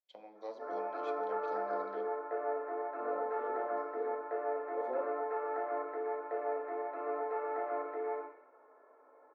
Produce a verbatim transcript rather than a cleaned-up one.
Tamam lazım ya, ondan şimdiden planlayalım ya. Ha, okey, mantıklı. O zaman